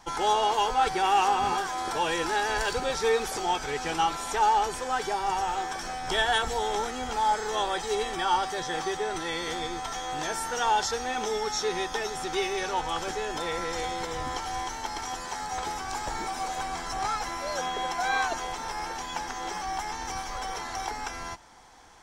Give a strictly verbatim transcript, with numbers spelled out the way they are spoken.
Той недвижим смотрить нам вся злая, Ему не в народі мяти же бідини, не страшний мучитель звірова видини.